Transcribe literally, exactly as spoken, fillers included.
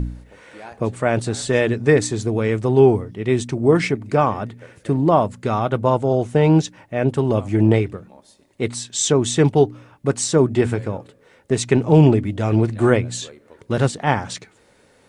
Pope Francis said, "This is the way of the Lord. It is to worship God, to love God above all things, and to love your neighbor." It's so simple, but so difficult. This can only be done with grace. Let us ask